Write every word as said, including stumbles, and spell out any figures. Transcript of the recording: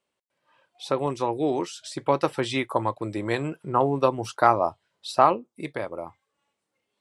Segons el gust, s'hi pot afegir com a condiment nou de moscada, sal i pebre.